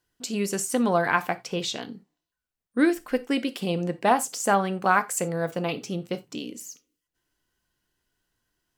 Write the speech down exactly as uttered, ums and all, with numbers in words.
to use a similar affectation. Ruth quickly became the best-selling black singer of the nineteen fifties.